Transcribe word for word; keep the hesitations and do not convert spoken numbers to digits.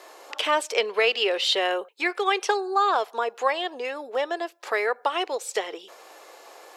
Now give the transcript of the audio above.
Podcast and radio show, you're going to love my brand new Women of Prayer Bible study.